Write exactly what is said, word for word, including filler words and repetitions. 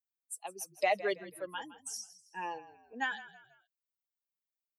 I was bedridden for months. Um, not